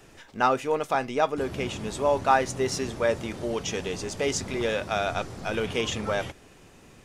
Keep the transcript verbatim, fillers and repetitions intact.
Now if you want to find the other location as well, guys, this is where the orchard is. It's basically a, a, a location where